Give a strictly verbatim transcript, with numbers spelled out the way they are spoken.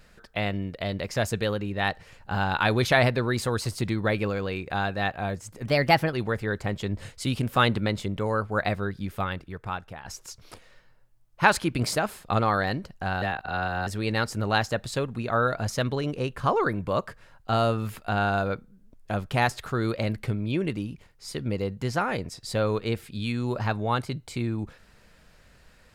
and and accessibility that uh, I wish I had the resources to do regularly. Uh, that uh, they're definitely worth your attention. So you can find Dimension Door wherever you find your podcasts. Housekeeping stuff on our end. Uh, uh, as we announced in the last episode, we are assembling a coloring book of uh, of cast, crew, and community submitted designs. So if you have wanted to